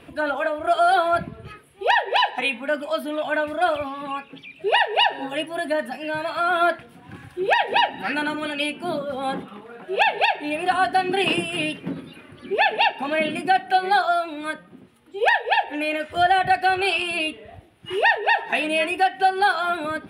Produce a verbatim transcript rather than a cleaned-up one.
गलोडवरोत हरिपुर गोसुलोडवरोत हरिपुर गजंगमात नंदनमुल नीकु ఏమిరా తండ్రి కొమల్ని గట్టల్లో నేను కోలాటకమి అయినేని గట్టల్లో